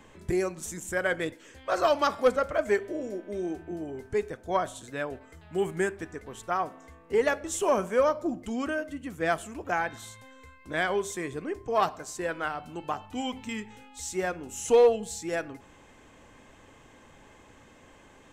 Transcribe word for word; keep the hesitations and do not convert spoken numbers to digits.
entendo, sinceramente. Mas ó, uma coisa dá pra ver, o, o, o Pentecostes, né, o movimento pentecostal, ele absorveu a cultura de diversos lugares, né? Ou seja, não importa se é na, no batuque, se é no soul, se é no